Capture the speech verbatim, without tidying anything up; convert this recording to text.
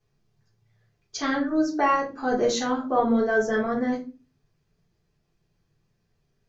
چند روز بعد پادشاه با ملازمانش